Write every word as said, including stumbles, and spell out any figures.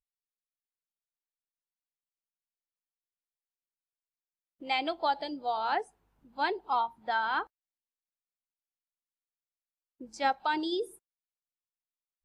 Nano cotton was one of the Japanese